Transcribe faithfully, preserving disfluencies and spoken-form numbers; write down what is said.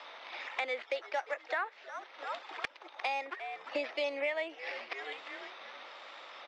and his beak got ripped off, and he's been really